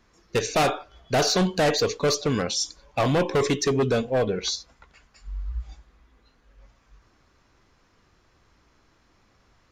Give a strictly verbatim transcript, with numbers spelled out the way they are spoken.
the fact that some types of customers are more profitable than others.